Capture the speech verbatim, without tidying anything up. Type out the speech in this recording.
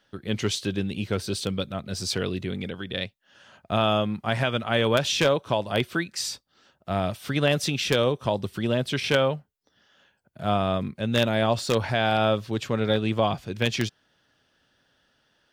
You're interested in the ecosystem, but not necessarily doing it every day. Um, I have an iOS show called iFreaks, a freelancing show called The Freelancer Show. Um, and then I also have, which one did I leave off? Adventures.